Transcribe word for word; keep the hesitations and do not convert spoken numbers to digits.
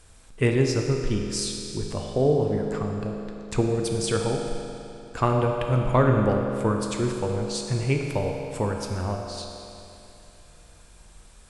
It is of a piece with the whole of your conduct towards Mister Hope, conduct unpardonable for its truthfulness and hateful for its malice.